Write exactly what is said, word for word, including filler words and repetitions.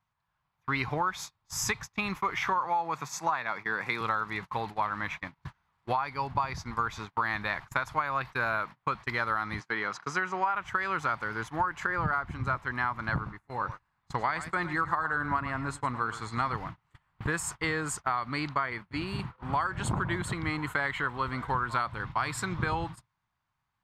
Three horse, sixteen foot short wall with a slide out here at Haylett R V of Coldwater, Michigan. Why go Bison versus Brand X? That's why I like to put together on these videos, because there's a lot of trailers out there. There's more trailer options out there now than ever before. So why spend your hard-earned money on this one versus another one? This is uh, made by the largest producing manufacturer of living quarters out there. Bison builds